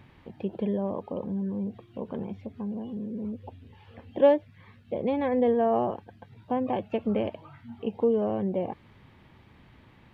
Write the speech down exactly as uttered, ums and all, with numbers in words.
didelok kok ngono iku kena iso apa enggak ngono iku. Terus dekne nak ndelok kan tak cek ndek iku yo ndek